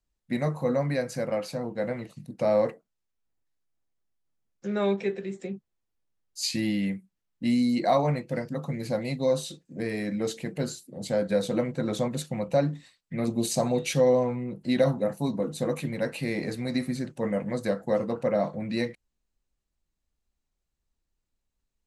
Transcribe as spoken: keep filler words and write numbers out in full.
Vino a Colombia a encerrarse a jugar en el computador. No, qué triste. Sí. Y, ah, bueno, y por ejemplo con mis amigos, eh, los que pues, o sea, ya solamente los hombres como tal, nos gusta mucho mm, ir a jugar fútbol, solo que mira que es muy difícil ponernos de acuerdo para un día